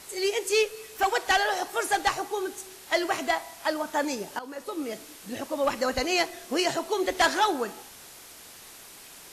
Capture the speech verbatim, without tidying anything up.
اللي انت فوتت على روحك فرصه بتاع حكومه الوحده الوطنيه او ما سميت بالحكومه الوحده الوطنيه، وهي حكومه التغول.